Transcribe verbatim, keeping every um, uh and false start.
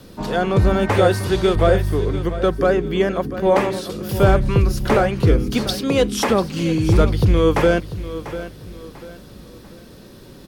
Er nur seine geistige Reife und wirkt dabei wie ein auf Pornos färbendes Kleinkind. Gib's mir jetzt, Stoggi, sag ich nur, wenn